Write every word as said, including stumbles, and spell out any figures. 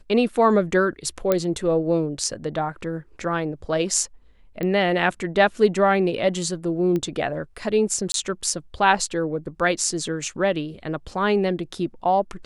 Any form of dirt is poison to a wound, said the doctor, drying the place. And then, after deftly drawing the edges of the wound together, cutting some strips of plaster with the bright scissors ready and applying them to keep all